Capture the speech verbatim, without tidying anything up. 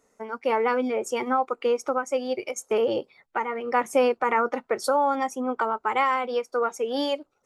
¿no? Que hablaba y le decía, no, porque esto va a seguir este, para vengarse para otras personas y nunca va a parar y esto va a seguir.